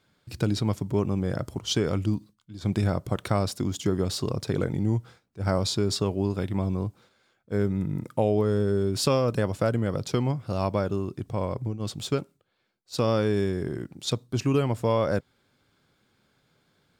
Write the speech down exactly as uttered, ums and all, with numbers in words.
der ligesom er forbundet med at producere lyd, ligesom det her podcast, det udstyr, vi også sidder og taler ind i nu, det har jeg også siddet og rodet rigtig meget med. Øhm, og øh, så da jeg var færdig med at være tømrer, havde arbejdet et par måneder som svend, så, øh, så besluttede jeg mig for, at